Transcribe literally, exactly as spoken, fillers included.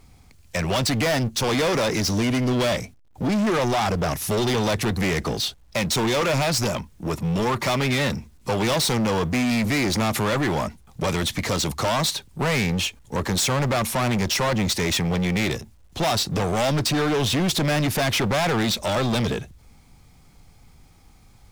And once again, Toyota is leading the way. We hear a lot about fully electric vehicles, and Toyota has them, with more coming in. But we also know a B E V is not for everyone, whether it's because of cost, range, or concern about finding a charging station when you need it. Plus, the raw materials used to manufacture batteries are limited.